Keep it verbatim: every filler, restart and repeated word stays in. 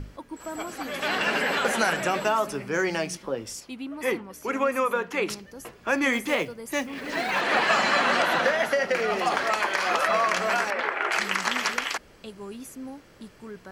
Ocupamos Let's not dump out. It's a very nice place. Hey, what do I know about taste? I married Peg. Hey! All right. Egoísmo y culpa.